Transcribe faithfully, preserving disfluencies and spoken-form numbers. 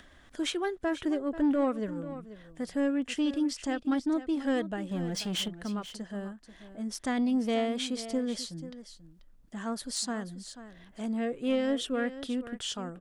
So she went back to the open door of the room, that her retreating step might not be heard by him as he should come up to her, and standing there she still listened. The house was silent, and her ears were acute with sorrow.